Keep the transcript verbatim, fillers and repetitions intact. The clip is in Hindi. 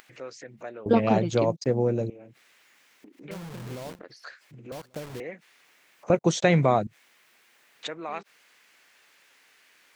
तो सिंपल हो ब्लॉक गया कर यार, देती जॉब हूँ। से वो लगेगा। ब्लॉक कर देती हूँ। ब्लॉक बस ब्लॉक कर दे पर कुछ टाइम बाद। जब लास्ट